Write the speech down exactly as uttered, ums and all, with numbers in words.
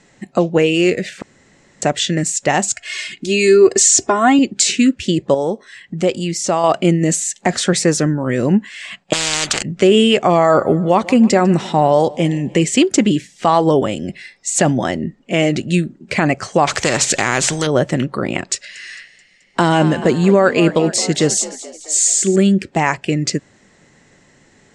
away from the receptionist's desk, you spy two people that you saw in this exorcism room, and they are walking down the hall, and they seem to be following someone, and you kind of clock this as Lilith and Grant. Um, but you are able to just slink back into